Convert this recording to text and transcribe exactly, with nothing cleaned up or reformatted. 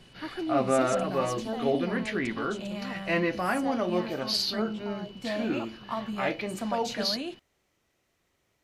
of a, of a golden retriever, and if I want to look at a certain tooth, I can focus